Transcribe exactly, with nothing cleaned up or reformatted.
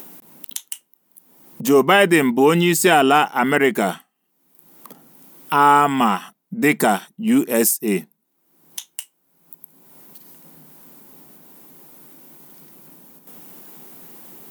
Joe Biden bụ onye isi ala Amerịka a ma dịka U S A.